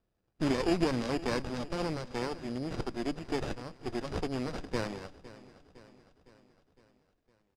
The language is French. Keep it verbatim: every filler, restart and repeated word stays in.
Il a également été adjoint parlementaire du ministre de l'Éducation et de l'Enseignement supérieur.